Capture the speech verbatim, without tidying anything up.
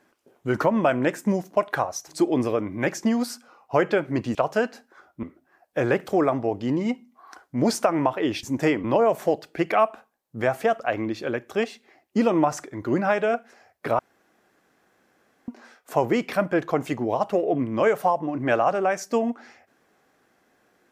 Willkommen beim Next Move Podcast. Zu unseren Next News. Heute mit die startet Elektro Lamborghini, Mustang mache ich ein Thema, neuer Ford Pickup, wer fährt eigentlich elektrisch, Elon Musk in Grünheide, V W krempelt Konfigurator um, neue Farben und mehr Ladeleistung,